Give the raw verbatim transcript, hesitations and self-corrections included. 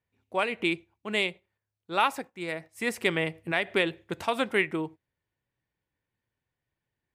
Quality उन्हें ला सकती है सीएसके में इन आईपीएल दो हज़ार बाईस।